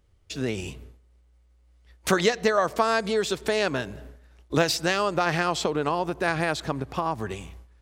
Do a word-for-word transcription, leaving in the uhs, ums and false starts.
thee. For yet there are five years of famine, lest thou and thy household and all that thou hast come to poverty.